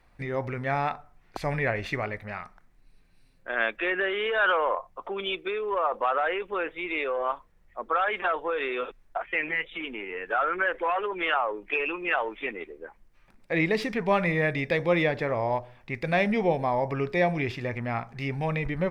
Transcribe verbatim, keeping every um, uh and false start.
ဒီတော့ဘယ်လိုများစောင်းနေတာတွေရှိပါလဲခင်ဗျအဲကဲတဲ့ရေးကတော့အကူအညီပေးဖို့ကဘာသာရေးဖွဲ့စည်းတွေရောပရိသတ်ဖွဲ့တွေရောအစင်းနဲ့ရှိနေတယ်ဒါပေမဲ့သွားလို့မရဘူးကဲလို့မရဘူးဖြစ်နေတယ်ဗျအဲ့ဒီလက်ရှိဖြစ်ပွားနေတဲ့ဒီတိုက်ပွဲတွေကကျတော့ဒီတနိုင်းမြို့ပေါ်မှာရောဘယ်လိုတက်ရောက်မှုတွေရှိလဲခင်ဗျဒီမော်နေပေမဲ့